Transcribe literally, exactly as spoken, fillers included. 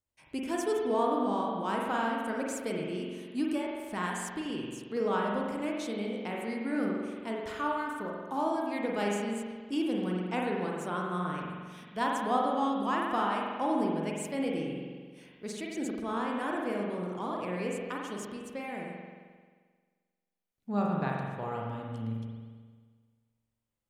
Because with wall-to-wall Wi-Fi from Xfinity, you get fast speeds, reliable connection in every room, and power for all of your devices, even when everyone's online. That's wall-to-wall Wi-Fi only with Xfinity. Restrictions apply, not available in all areas, actual speeds vary. Welcome back to Forum. I'm Munich.